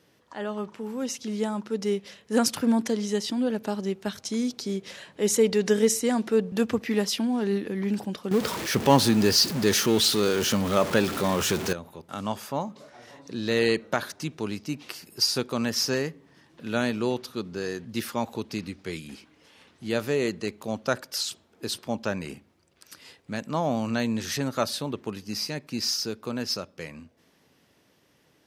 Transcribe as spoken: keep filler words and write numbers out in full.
Alors pour vous, est-ce qu'il y a un peu des instrumentalisations de la part des partis qui essayent de dresser un peu deux populations l'une contre l'autre ? Je pense une des, des choses, je me rappelle quand j'étais encore un enfant, les partis politiques se connaissaient l'un et l'autre des différents côtés du pays. Il y avait des contacts spontanés. Maintenant, on a une génération de politiciens qui se connaissent à peine.